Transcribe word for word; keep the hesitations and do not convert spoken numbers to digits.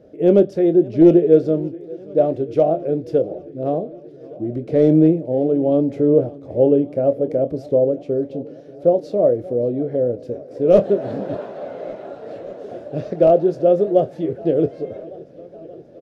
imitated Judaism down to jot and tittle. No, we became the only one true, holy Catholic Apostolic Church and felt sorry for all you heretics. You know, God just doesn't love you, dearly.